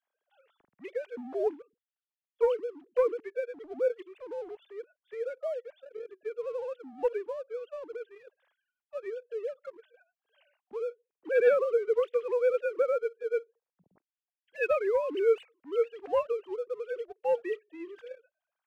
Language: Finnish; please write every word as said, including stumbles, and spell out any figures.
Mikä sen on? Toinen toimenpiteiden merkitys on ollut siinä, siinä kaikessa, eli tietyllä tavalla se motivaatio saaminen siihen asioiden jatkamiseen. Media-analyysi voisi sanoa vielä sen verran, että se tarjoaa myös, myös niin mahdollisuuden tämmöiseen niin objektiiviseen